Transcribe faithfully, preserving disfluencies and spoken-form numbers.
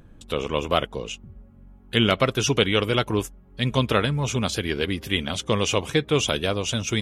Todos los barcos. En la parte superior de la cruz encontraremos una serie de vitrinas con los objetos hallados en su